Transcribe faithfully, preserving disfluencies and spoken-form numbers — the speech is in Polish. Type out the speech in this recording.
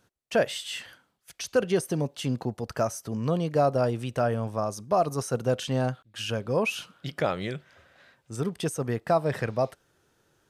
Cześć! W czterdziestym odcinku podcastu No Nie Gadaj witają Was bardzo serdecznie Grzegorz i Kamil. Zróbcie sobie kawę, herbatę